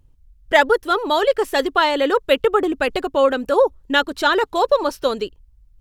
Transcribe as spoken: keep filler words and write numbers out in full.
ప్రభుత్వం మౌలిక సదుపాయాలలో పెట్టుబడులు పెట్టకపోవడంతో నాకు చాలా కోపమొస్తోంది.